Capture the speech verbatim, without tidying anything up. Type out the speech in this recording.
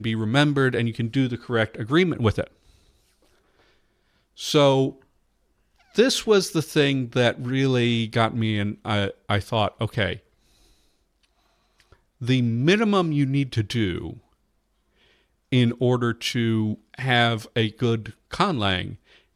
be remembered and you can do the correct agreement with it. So this was the thing that really got me, and I, I thought, okay, the minimum you need to do in order to have a good conlang